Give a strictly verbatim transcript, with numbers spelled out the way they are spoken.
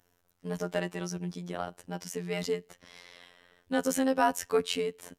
na to tady ty rozhodnutí dělat, na to si věřit, na to se nebát skočit